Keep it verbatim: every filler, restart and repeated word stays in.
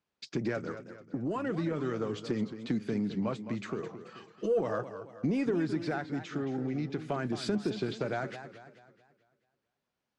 together. One or the other of those two things must be true, or neither is exactly true, and we need to find a synthesis that actually